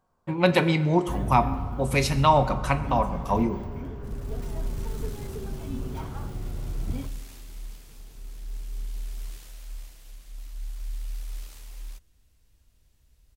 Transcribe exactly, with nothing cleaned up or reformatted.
มันจะมีมูดของความโปรเฟชชั่นอลกับขั้นตอนของเขาอยู่